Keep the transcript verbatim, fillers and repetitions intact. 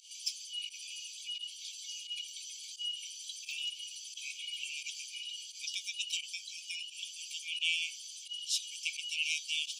Seperti kita lihat di